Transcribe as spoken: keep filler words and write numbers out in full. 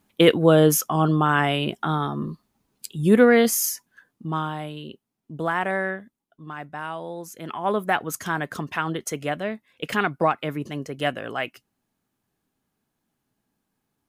It was on my um, uterus, my bladder, my bowels, and all of that was kind of compounded together. It kind of brought everything together. Like,